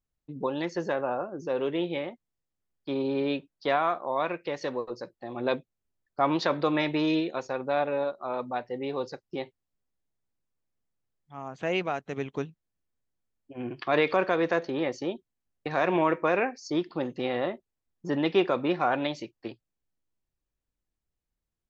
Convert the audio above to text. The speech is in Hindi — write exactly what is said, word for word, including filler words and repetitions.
बोलने से ज्यादा जरूरी है कि क्या और कैसे बोल सकते हैं, मतलब कम शब्दों में भी असरदार अ, बातें भी हो सकती है। हाँ सही बात है बिल्कुल। हम्म, और एक और कविता थी ऐसी कि हर मोड़ पर सीख मिलती है, जिंदगी कभी हार नहीं सीखती।